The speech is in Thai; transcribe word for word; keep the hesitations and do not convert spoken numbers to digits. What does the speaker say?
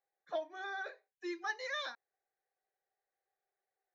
ของมือจริงปะเนี่ย